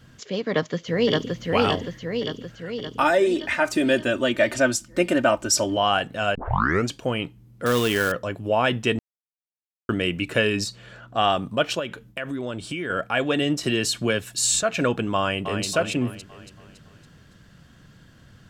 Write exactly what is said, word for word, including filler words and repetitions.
favorite of the three of the three wow. of the three of the three of the three. I have to admit that, like, because I was thinking about this a lot. Uh, Ryan's point earlier, like, why didn't for me? Because um, much like everyone here, I went into this with such an open mind and such an